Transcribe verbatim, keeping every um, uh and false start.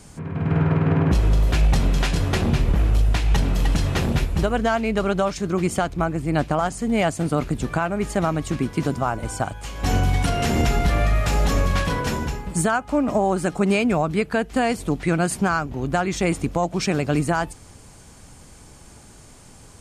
Dobar dan i dobrodošli u drugi sat magazina Talasanje. Ja sam Zorka Đukanović, vama ću biti do dvanaest sati. Zakon o ozakonjenju objekata je stupio na snagu. Da li šesti pokušaj legalizacije